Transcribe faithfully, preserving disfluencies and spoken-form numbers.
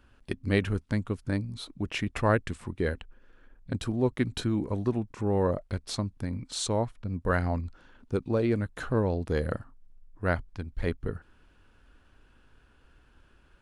It made her think of things which she tried to forget, and to look into a little drawer at something soft and brown that lay in a curl there, wrapped in paper.